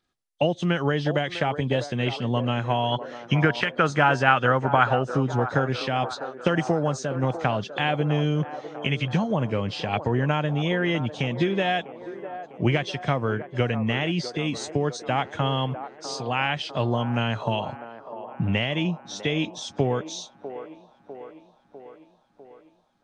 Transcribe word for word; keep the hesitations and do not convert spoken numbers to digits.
ultimate Razorback ultimate shopping Razorback destination, Alumni Hall. You can go check those guys out. They're over by Whole Foods where Curtis shops, thirty-four seventeen North College Avenue. And if you don't want to go and shop, or you're not in the area and you can't do that, we got you covered. Go to natty state sports dot com slash alumni hall. Natty State Sports